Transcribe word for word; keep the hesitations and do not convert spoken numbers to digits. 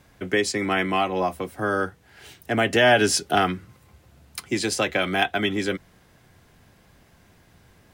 basing my model off of her. And my dad is, um, he's just like a, ma- I mean, he's a